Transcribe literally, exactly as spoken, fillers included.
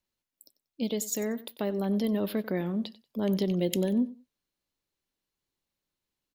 It is served by London Overground, London Midland